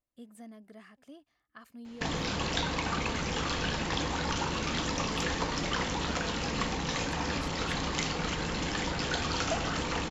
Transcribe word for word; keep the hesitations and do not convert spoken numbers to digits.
एकजना ग्राहकले आफ्नो